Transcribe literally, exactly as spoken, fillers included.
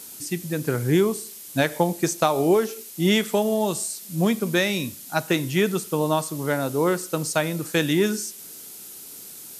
município de Entre Rios, né, como que está hoje, e fomos muito bem atendidos pelo nosso governador, estamos saindo felizes.